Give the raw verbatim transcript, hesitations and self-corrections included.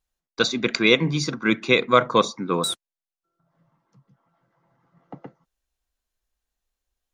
Das Überqueren dieser Brücke war kostenlos.